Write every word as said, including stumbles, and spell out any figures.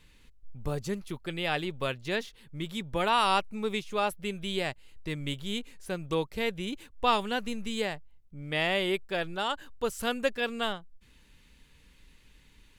वजन चुक्कने आह्‌ली बरजश मिगी बड़ा आत्मविश्वास दिंदी ऐ ते मिगी संदोखै दी भावना दिंदी ऐ। में एह् करना पसंद करनां।